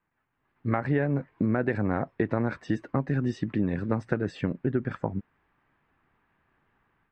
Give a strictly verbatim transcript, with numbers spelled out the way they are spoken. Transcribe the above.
Marian Maderna est un artiste interdisciplinaire d'installation et de performance.